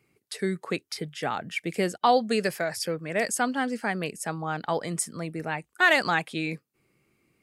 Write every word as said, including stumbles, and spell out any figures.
too quick to judge, because I'll be the first to admit it. Sometimes if I meet someone, I'll instantly be like, I don't like you.